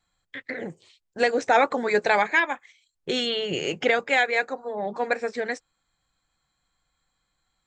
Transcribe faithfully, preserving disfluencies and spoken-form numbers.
le gustaba como yo trabajaba y creo que había como conversaciones